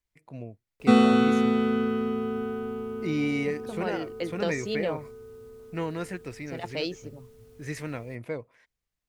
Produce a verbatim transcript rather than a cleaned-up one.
como quebradísimo. Y Es eh, como suena, el, el suena medio feo. tocino. No, no es el tocino, el Suena tocino tiene- feísimo. sí suena bien feo.